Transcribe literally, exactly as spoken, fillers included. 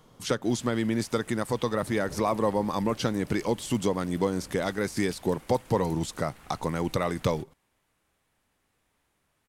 Však úsmevy ministerky na fotografiách s Lavrovom a mlčanie pri odsudzovaní vojenskej agresie skôr podporou Ruska ako neutralitou.